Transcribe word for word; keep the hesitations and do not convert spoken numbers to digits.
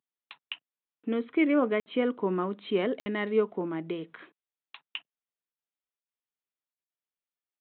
Nus kiriwo gi achiel kuom auchiel en ariyo kuom adek.